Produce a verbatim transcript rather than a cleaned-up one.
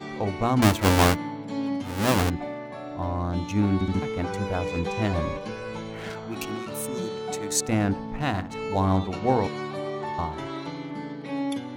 Obama's remark on June second, two thousand ten. We can eat food to stand pat while the world dies.